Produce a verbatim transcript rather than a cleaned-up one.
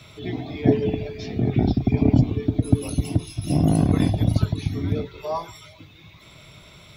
Activity है अच्छी है उसको देख के बड़ी दिल से खुशी हुई है। तमाम